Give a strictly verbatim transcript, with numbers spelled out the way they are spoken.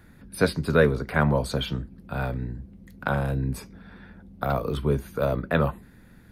The session today was a Camwell session, um, and uh, it was with um, Emma.